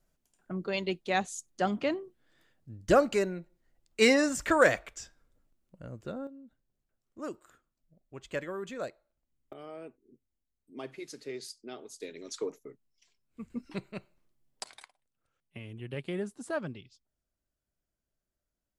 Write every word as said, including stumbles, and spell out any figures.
I'm going to guess Duncan. Duncan is correct. Well done. Luke, which category would you like? Uh, my pizza taste notwithstanding, let's go with food. And your decade is the seventies.